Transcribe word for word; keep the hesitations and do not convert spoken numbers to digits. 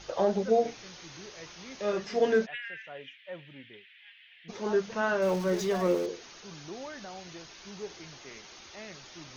En gros, euh, pour ne pour ne pas, euh, on va dire, euh,